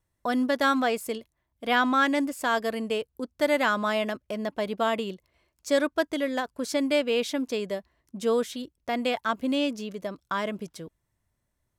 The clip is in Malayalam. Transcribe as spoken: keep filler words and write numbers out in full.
ഒൻപതാം വയസ്സിൽ രാമാനന്ദ് സാഗറിന്റെ ഉത്തര രാമായണം എന്ന പരിപാടിയിൽ ചെറുപ്പത്തിലുള്ള കുശന്റെ വേഷം ചെയ്ത് ജോഷി തന്റെ അഭിനയ ജീവിതം ആരംഭിച്ചു.